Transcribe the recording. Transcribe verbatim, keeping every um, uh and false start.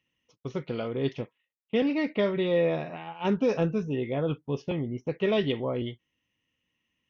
supuesto que lo habría hecho. Helga, ¿qué habría, antes, antes de llegar al post feminista, qué la llevó ahí?